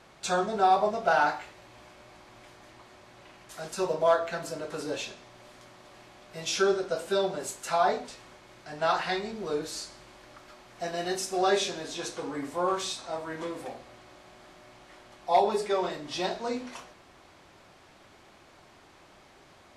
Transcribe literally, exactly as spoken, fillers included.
turn the knob on the back until the mark comes into position. Ensure that the film is tight and not hanging loose, and then installation is just the reverse of removal. Always go in gently